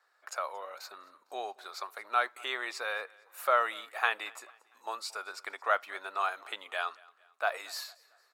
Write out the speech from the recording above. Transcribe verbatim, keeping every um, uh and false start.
or some orbs or something. Nope, here is a furry-handed monster that's going to grab you in the night and pin you down. That is